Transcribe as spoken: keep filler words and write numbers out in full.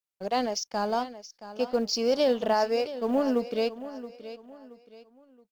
gran escala que considere el rave com un lucre